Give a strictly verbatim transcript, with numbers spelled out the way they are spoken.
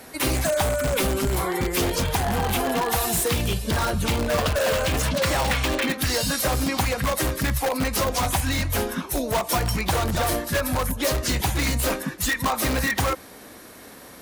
Now do no hurt. Yo, me play the dog, me wake up before me go asleep. Who a fight me ganja, them must get defeat. Jip ma give me the